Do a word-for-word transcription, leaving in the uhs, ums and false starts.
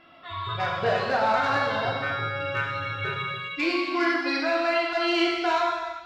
நந்தலாலா தீக்குள் விரலை வைத்தான்